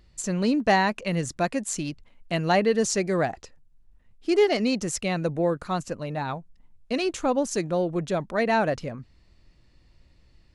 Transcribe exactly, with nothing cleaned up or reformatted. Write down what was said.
Jackson leaned back in his bucket seat and lighted a cigarette. He didn't need to scan the board constantly now. Any trouble signal would jump right out at him.